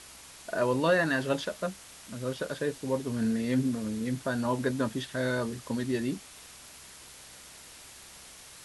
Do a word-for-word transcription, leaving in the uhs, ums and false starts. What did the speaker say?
أه والله يعني اشغال شقه. اشغال شقه شايفه برضو من يم- ينفع ان هو بجد مفيش حاجه بالكوميديا دي.